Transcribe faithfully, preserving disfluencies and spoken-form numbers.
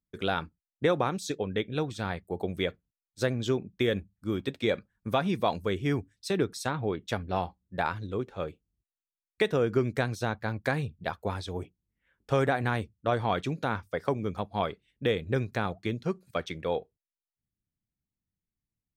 việc làm, đeo bám sự ổn định lâu dài của công việc, dành dụm tiền, gửi tiết kiệm và hy vọng về hưu sẽ được xã hội chăm lo đã lỗi thời. Cái thời gừng càng già càng cay đã qua rồi. Thời đại này đòi hỏi chúng ta phải không ngừng học hỏi để nâng cao kiến thức và trình độ.